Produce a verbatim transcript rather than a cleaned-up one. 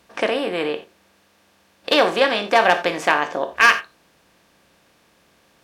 credere. E ovviamente avrà pensato, ah,